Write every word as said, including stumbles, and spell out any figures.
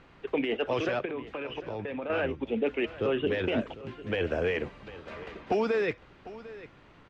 Conviene esa postura, o sea, pero para o, demorar la discusión del proyecto. Verdad, verdadero. Pude de